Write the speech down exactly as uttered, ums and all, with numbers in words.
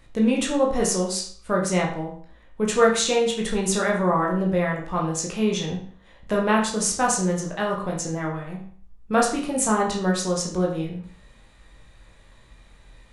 The mutual epistles, for example, which were exchanged between Sir Everard and the Baron upon this occasion, though matchless specimens of eloquence in their way, must be consigned to merciless oblivion.